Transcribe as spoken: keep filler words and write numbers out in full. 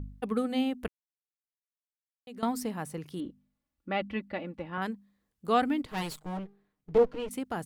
W ने गांव से हासिल की। मैट्रिक का इम्तिहान गवर्नमेंट हाई स्कूल डोकरी से पास